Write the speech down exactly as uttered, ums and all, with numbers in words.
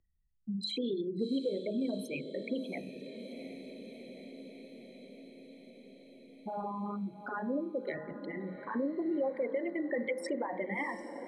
जी, यही कहते हैं उसे, तो ठीक है। अ, कानून को क्या कहते हैं? कानून को भी लॉ कहते हैं लेकिन कॉन्टेक्स्ट की बात है ना यार।